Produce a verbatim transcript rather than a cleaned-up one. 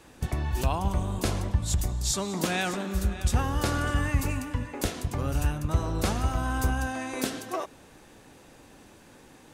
Lost somewhere in time, but I'm alive.